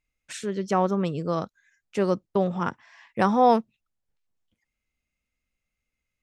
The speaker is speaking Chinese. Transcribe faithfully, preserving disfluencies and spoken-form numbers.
是就教这么一个这个动画，然后。